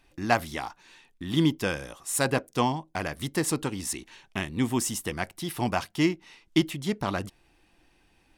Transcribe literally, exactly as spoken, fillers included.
Lavia, limiteur s'adaptant à la vitesse autorisée, un nouveau système actif embarqué étudié par la